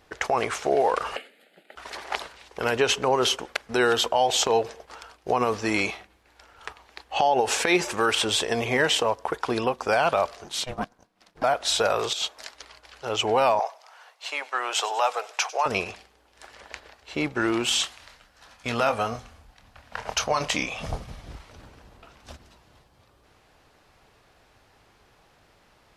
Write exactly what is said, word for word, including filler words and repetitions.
twenty-four. And I just noticed there's also one of the Hall of Faith verses in here, so I'll quickly look that up and see what that says as well. Hebrews eleven twenty. Hebrews eleven twenty.